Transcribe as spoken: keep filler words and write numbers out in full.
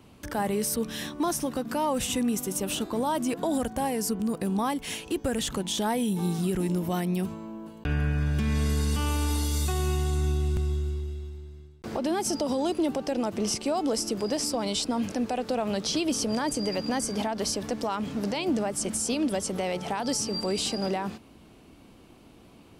карієсу. Масло какао, що міститься в шоколаді, огортає зубну емаль і перешкоджає її руйнуванню. одинадцятого липня по Тернопільській області буде сонячно. Температура вночі вісімнадцять-дев'ятнадцять градусів тепла. Вдень двадцять сім - двадцять дев'ять градусів вище нуля.